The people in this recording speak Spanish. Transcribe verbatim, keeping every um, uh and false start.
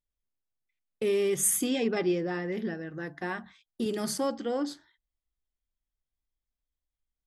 Eh, sí hay variedades, la verdad, acá. Y nosotros